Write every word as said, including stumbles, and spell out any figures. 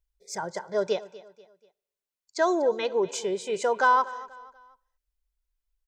小涨六点。周五美股持续收高，